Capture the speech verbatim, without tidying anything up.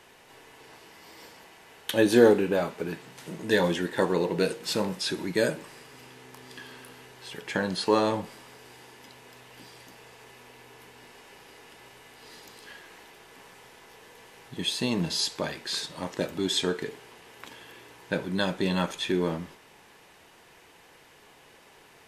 I zeroed it out, but it, they always recover a little bit. So let's see what we got. Start turning slow. You're seeing the spikes off that boost circuit. That would not be enough to um,